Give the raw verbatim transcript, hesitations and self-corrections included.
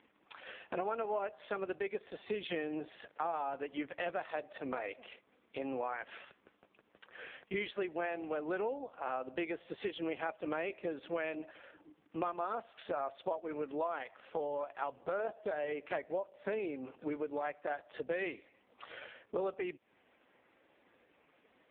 And I wonder what some of the biggest decisions are that you've ever had to make in life. Usually when we're little, uh, the biggest decision we have to make is when Mum asks us what we would like for our birthday cake, what theme we would like that to be. Will it be